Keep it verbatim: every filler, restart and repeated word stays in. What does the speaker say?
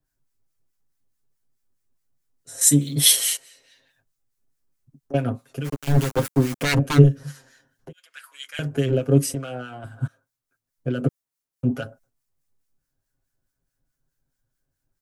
Sí, bueno, creo que tengo que perjudicarte, tengo que perjudicarte en la próxima, en la pregunta.